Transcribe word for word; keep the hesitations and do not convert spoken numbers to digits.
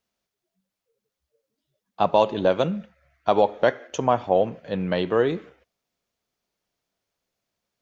About eleven, I walked back to my home in Maybury.